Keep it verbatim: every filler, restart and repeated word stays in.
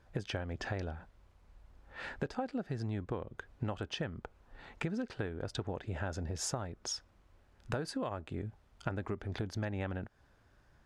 is Jeremy Taylor. The title of his new book, Not a Chimp, gives a clue as to what he has in his sights. Those who argue, and the group includes many eminent